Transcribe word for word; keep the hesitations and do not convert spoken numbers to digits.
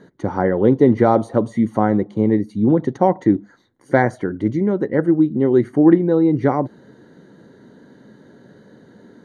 to hire. LinkedIn Jobs helps you find the candidates you want to talk to faster. Did you know that every week nearly forty million jobs